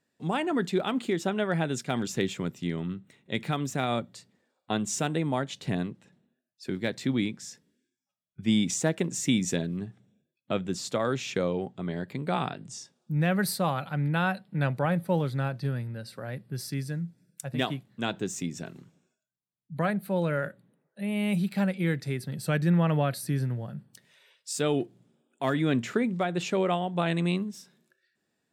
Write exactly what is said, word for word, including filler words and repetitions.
My number two, I'm curious. I've never had this conversation with you. It comes out on Sunday, March tenth. So we've got two weeks. The second season of the Starz show, American Gods. Never saw it. I'm not... Now, Brian Fuller's not doing this, right? This season? I think No, he, not this season. Brian Fuller, eh, he kind of irritates me. So I didn't want to watch season one. So are you intrigued by the show at all, by any means?